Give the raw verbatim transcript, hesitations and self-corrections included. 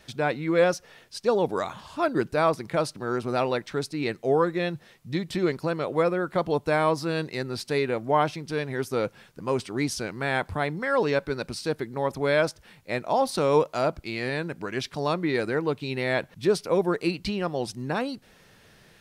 U S Still over one hundred thousand customers without electricity in Oregon due to inclement weather, a couple of thousand in the state of Washington. Here's the, the most recent map, primarily up in the Pacific Northwest and also up in British Columbia. They're looking at just over eighteen, almost nine.